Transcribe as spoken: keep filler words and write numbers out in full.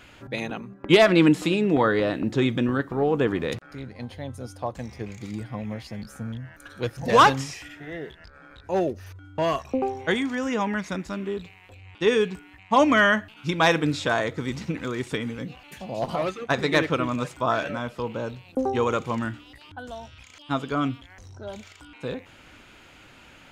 ban him. You haven't even seen War yet until you've been rickrolled every day. Dude, Entrance is talking to the Homer Simpson with Devin. What? Shit. Oh, fuck. Are you really Homer Simpson, dude? Dude, Homer! He might have been shy because he didn't really say anything. Oh, I, was I think I put him on the spot and I feel bad. Yo, what up, Homer? Hello. How's it going? Good. Sick?